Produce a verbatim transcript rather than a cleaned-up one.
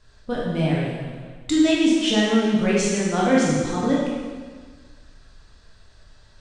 But Mary, do ladies generally embrace their lovers in public?